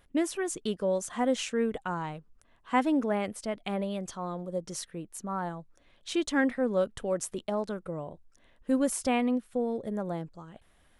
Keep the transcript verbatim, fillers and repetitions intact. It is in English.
Misra's eagles had a shrewd eye. Having glanced at Annie and Tom with a discreet smile, she turned her look towards the elder girl, who was standing full in the lamplight.